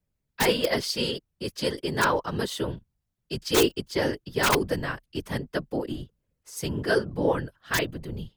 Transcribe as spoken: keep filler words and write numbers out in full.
ꯑꯩ ꯑꯁꯤ ꯏꯆꯤꯜ ꯏꯅꯥꯎ ꯑꯃꯁꯨꯡ ꯏꯆꯦ ꯏꯆꯜ ꯌꯥꯎꯗꯅ ꯏꯊꯟꯇ ꯄꯣꯛꯏ, ꯁꯤꯡꯒꯜ ꯕꯣꯔꯟ ꯍꯥꯏꯕꯗꯨꯅꯤ꯫